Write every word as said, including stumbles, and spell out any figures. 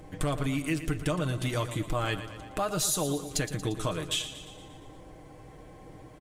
Property is predominantly occupied by the Seoul Technical College.